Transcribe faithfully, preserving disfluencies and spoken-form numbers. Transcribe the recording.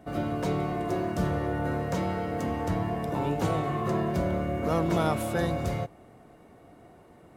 on my finger.